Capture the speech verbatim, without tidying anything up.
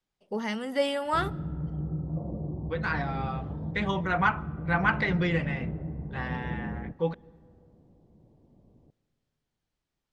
của Hoàng Minh Di luôn á. Với lại ờ, cái hôm ra mắt ra mắt cái em vê này này là cô